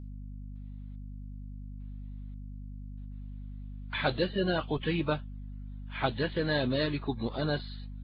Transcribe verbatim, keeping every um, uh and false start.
حدثنا قتيبة حدثنا مالك بن أنس